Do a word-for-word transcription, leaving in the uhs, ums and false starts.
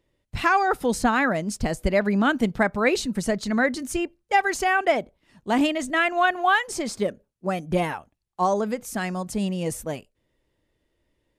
Powerful sirens tested every month in preparation for such an emergency never sounded. Lahaina's nine one one system went down, all of it simultaneously.